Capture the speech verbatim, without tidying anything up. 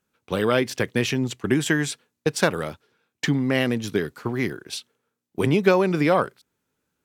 playwrights, technicians, producers, et cetera, to manage their careers. When you go into the arts,